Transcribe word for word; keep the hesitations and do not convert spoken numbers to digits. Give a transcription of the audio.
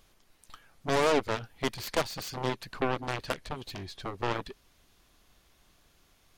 Moreover, he discusses the need to coordinate activities to avoid